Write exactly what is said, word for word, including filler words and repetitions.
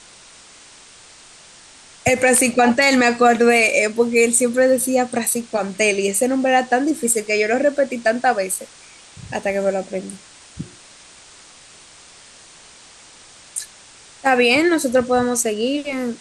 El Praziquantel, me acordé, eh, porque él siempre decía Praziquantel y ese nombre era tan difícil que yo lo repetí tantas veces hasta que me lo aprendí. Está bien, nosotros podemos seguir.